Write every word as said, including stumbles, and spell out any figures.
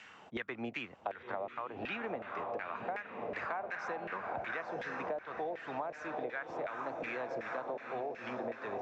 y a permitir a los trabajadores libremente trabajar, dejar de hacerlo, afiliarse a un sindicato o sumarse y plegarse a una actividad del sindicato o libremente